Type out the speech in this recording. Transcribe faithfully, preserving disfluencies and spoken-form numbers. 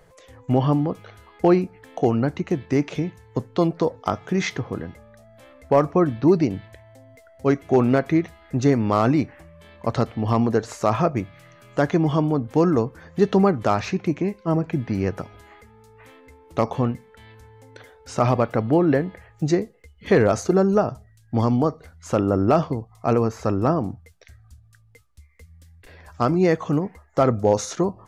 মুহাম্মদ ওই কন্যাটিকে দেখে অত্যন্ত আকৃষ্ট হলেন। পরপর দুদিন ওই কন্যাটির যে মালিক অর্থাৎ মুহাম্মদের সাহাবী, তাকে মুহাম্মদ বলল যে তোমার দাসীটিকে আমাকে দিয়ে দাও। তখন সাহাবাটা বললেন যে হে রাসূলুল্লাহ মুহাম্মদ সাল্লাল্লাহু আলাইহি ওয়াসাল্লাম, আমি এখনো তার বস্ত্র